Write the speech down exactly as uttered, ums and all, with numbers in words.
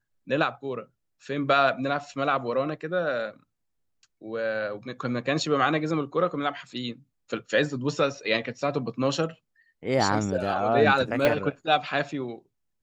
نلعب كوره. فين بقى؟ بنلعب في ملعب ورانا كده، و- وكنا ما كانش يبقى معانا جزم الكوره، كنا بنلعب حافيين في في عز، تبص يعني كانت الساعه تبقى اتناشر، ايه يا الشمس عم ده؟ اه عموديه انت على دماغك، فاكر؟ كنت تلعب حافي و...